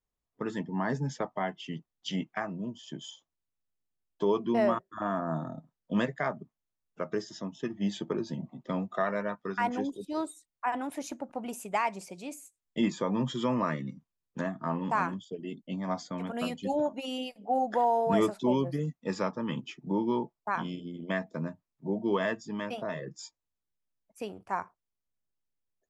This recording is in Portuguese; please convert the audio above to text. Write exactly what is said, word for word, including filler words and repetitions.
por exemplo, mais nessa parte de anúncios, todo é. uma, um mercado para prestação de serviço, por exemplo. Então, o cara era, por exemplo... Anúncios, gestor... anúncios tipo publicidade, você diz? Isso, anúncios online, né? Anú tá. Anúncios ali em relação tipo ao mercado no YouTube, digital. Google, no essas YouTube, coisas. Exatamente. Google tá. e Meta, né? Google Ads e Meta Sim. Ads. Sim, tá.